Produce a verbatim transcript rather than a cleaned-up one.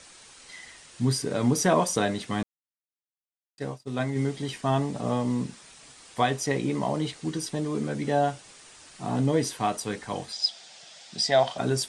Muss, äh, muss ja auch sein. Ich meine, ja auch so lang wie möglich fahren, ähm, weil es ja eben auch nicht gut ist, wenn du immer wieder äh, neues Fahrzeug kaufst. Ist ja auch alles